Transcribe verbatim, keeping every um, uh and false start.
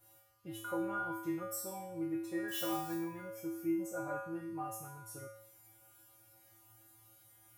Ich komme auf die Nutzung militärischer Anwendungen für friedenserhaltende Maßnahmen zurück.